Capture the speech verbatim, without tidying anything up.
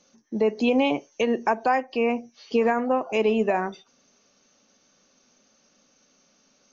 detiene el ataque, quedando herida.